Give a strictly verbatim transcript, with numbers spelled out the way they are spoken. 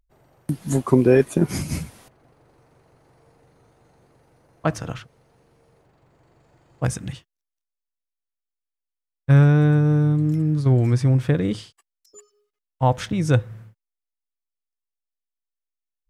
Wo kommt der jetzt her? Weiß er das schon? Weiß er nicht. Ähm, so, Mission fertig. Abschließen.